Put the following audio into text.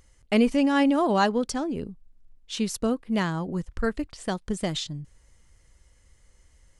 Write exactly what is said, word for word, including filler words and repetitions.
Anything I know I will tell you." She spoke now with perfect self-possession.